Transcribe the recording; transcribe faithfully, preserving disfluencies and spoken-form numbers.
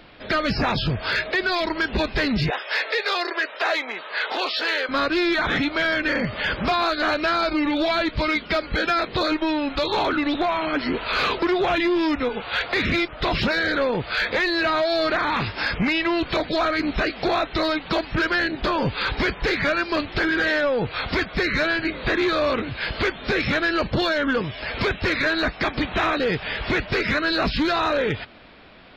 Cabezazo, enorme potencia, enorme timing. José María Jiménez va a ganar Uruguay por el campeonato del mundo. Gol uruguayo, Uruguay uno, Egipto cero. En la hora, minuto cuarenta y cuatro del complemento. Festejan en Montevideo, festejan en el interior, festejan en los pueblos, festejan en las capitales, festejan en las ciudades.